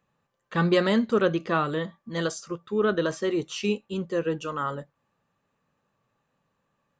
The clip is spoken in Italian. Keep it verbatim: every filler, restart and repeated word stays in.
Cambiamento radicale nella struttura della Serie C interregionale.